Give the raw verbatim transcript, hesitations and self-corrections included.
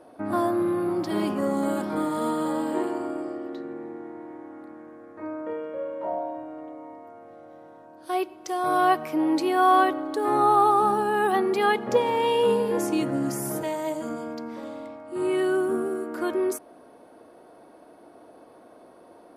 under your heart. I darkened your door and your days you said you couldn't